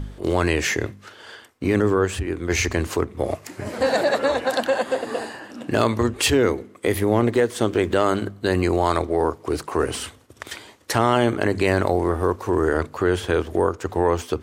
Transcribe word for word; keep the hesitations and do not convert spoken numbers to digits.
one issue. University of Michigan football. Number two, if you want to get something done, then you want to work with Chris. Time and again over her career, Chris has worked across the